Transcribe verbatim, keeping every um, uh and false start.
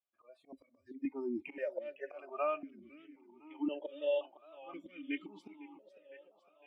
Colegio Farmacéutico de Vizcaya. Juan, ¿qué tal, Egunon? Egunon, cuando me consta, me consta, me consta.